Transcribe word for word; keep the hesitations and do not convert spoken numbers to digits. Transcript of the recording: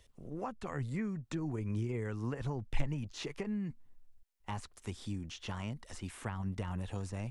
"What are you doing here, little penny chicken?" asked the huge giant as he frowned down at Jose.